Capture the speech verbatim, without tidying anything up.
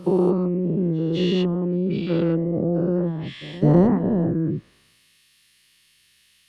Oh,